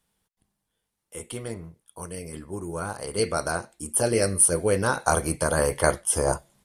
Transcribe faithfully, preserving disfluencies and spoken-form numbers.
Ekimen honen helburua ere bada itzalean zegoena argitara ekartzea.